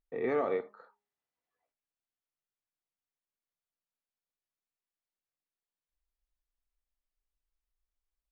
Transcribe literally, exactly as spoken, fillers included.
ايه رأيك؟